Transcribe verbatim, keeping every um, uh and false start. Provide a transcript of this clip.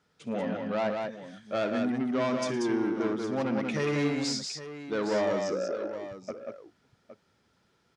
One, yeah, right? right. Uh, then you moved on to, there was one in the caves, there was uh, a, a